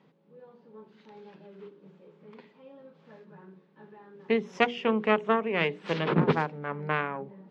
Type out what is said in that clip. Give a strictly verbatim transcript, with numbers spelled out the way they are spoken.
Bydd sesiwn gerddoriaeth yn y tafarn am naw.